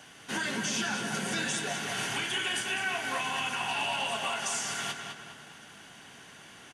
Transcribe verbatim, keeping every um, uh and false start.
Bring Jeff to finish that. We do this now, Ron. All of us.